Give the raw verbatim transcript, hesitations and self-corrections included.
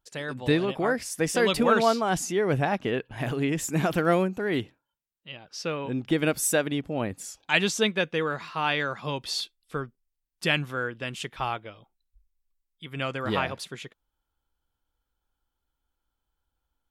It's terrible. They look worse. They started two and one last year with Hackett, at least. Now they're zero and three. Yeah, so and giving up seventy points. I just think that they were higher hopes for Denver than Chicago, even though there were yeah. high hopes for Chicago.